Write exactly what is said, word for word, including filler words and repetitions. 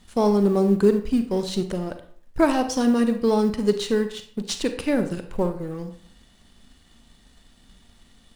Fallen among good people, she thought. Perhaps I might have belonged to the church which took care of that poor girl.